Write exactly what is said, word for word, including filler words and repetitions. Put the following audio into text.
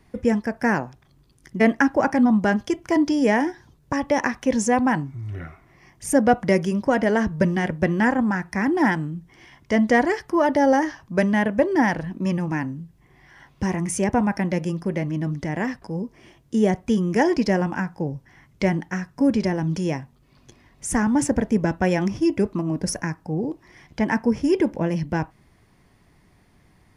hidup yang kekal, dan aku akan membangkitkan dia pada akhir zaman. Ya. Sebab dagingku adalah benar-benar makanan, dan darahku adalah benar-benar minuman. Barang siapa makan dagingku dan minum darahku, ia tinggal di dalam aku, dan aku di dalam dia. Sama seperti Bapa yang hidup mengutus aku, dan aku hidup oleh Bapa.